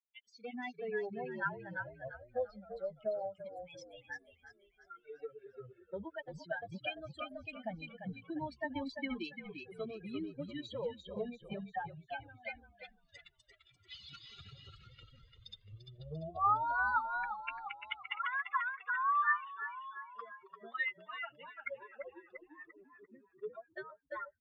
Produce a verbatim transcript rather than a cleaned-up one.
しれないという思いがあったなど当時の状況を説明しています。小深田氏は事件の調査結果に不服の申し立てをしており、その理由補充書を今月よっか